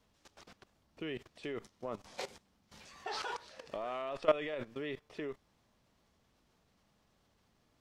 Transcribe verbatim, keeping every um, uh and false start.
Three, two, one. uh, I'll try it again. Three, two.